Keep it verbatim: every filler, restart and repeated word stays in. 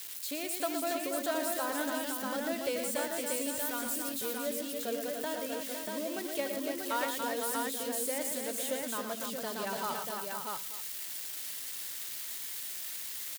छे सितंबर दो हज़ार सतारह में मदर टेरेसा ते सेंट फ्रांसिस जेवियर गी कलकत्ता दे रोमन कैथोलिक आर्चडायोसीस च सह संरक्षक नामत किया गया हा।